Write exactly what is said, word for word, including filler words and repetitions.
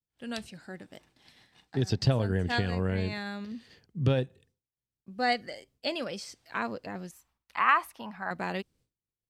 Don't know if you heard of it. It's um, a Telegram, it's channel, Telegram. Right? But, but anyways, I, w- I was asking her about it.